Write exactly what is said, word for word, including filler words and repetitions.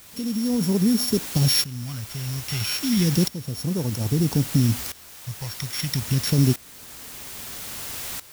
La télévision aujourd'hui, c'est pas seulement la T N T. Il y a d'autres façons de regarder les contenus. On pense tout de suite aux plateformes de